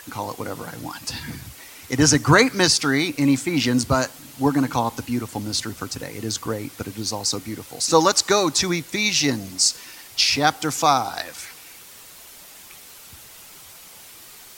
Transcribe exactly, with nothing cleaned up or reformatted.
call it whatever I want. It is a great mystery in Ephesians, but we're going to call it the beautiful mystery for today. It is great, but it is also beautiful. So let's go to Ephesians chapter five.